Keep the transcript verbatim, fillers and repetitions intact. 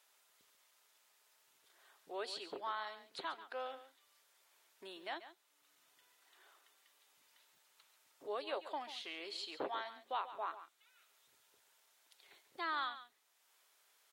我喜欢唱歌，你呢？我有空时喜欢画画。那